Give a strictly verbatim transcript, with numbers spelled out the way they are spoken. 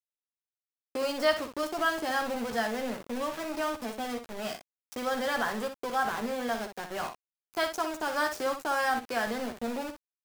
조인재 북부소방재난본부장은 공무환경 개선을 통해 직원들의 만족도가 많이 올라갔다며 새 청사가 지역사회와 함께하는 공공